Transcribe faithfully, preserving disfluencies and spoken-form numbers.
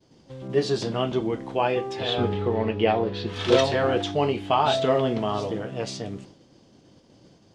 This is an Underwood Quiet Tab Corona Galaxy twelve. Terra twenty-five Sterling model. Their S M